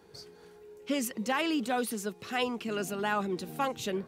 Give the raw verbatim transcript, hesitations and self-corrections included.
His daily doses of painkillers allow him to function,